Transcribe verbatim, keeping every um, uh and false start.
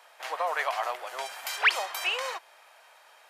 过道这嘎达我就有病。